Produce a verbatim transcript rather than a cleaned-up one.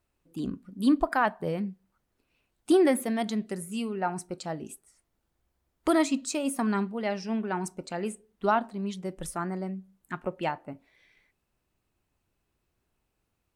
timp. Din păcate, tindem să mergem târziu la un specialist. Până și cei somnambuli ajung la un specialist doar trimiși de persoanele apropiate.